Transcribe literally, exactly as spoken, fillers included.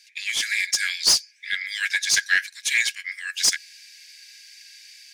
It usually entails more than just a graphical change, but more of just a